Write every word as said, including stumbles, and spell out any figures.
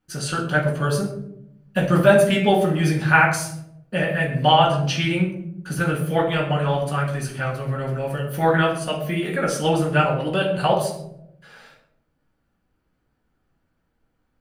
it's a certain type of person, and prevents people from using hacks and, and mods and cheating, because then they're forking out money all the time to these accounts over and over and over, and forking out the sub fee, it kind of slows them down a little bit and helps.